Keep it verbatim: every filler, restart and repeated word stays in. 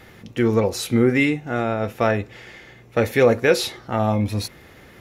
do a little smoothie uh, if I if I feel like this. Um, so